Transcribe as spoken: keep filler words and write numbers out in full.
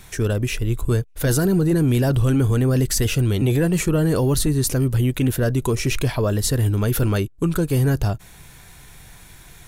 शुरा भी शरीक हुए। फैजान मदीना मिलाद हॉल में होने वाले एक सेशन में निगरान शुरा ने ओवरसीज इस्लामी भाइयों की इनफरादी कोशिश के हवाले से रहनुमाई फरमाई। उनका कहना था